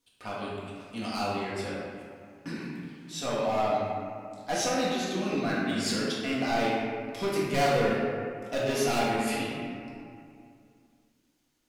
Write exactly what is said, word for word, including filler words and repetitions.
probably, you know, a year or two. So um, I started just doing my research and I put together a discography.